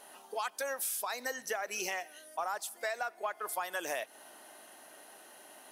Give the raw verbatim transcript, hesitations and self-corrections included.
Quarter final जारी है और आज पहला क्वार्टर फाइनल है।